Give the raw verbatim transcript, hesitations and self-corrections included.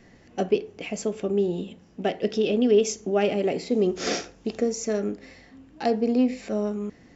a bit hassle for me. But okay, anyways, why I like swimming because um I believe um